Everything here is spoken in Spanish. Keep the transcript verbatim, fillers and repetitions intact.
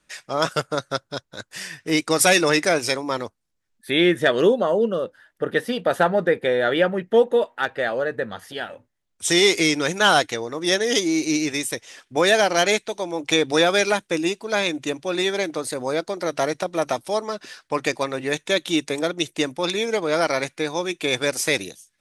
Ah, y cosas ilógicas del ser humano. Sí, se abruma uno, porque sí, pasamos de que había muy poco a que ahora es demasiado. Sí, y no es nada, que uno viene y, y- y dice, voy a agarrar esto como que voy a ver las películas en tiempo libre, entonces voy a contratar esta plataforma porque cuando yo esté aquí y tenga mis tiempos libres, voy a agarrar este hobby que es ver series.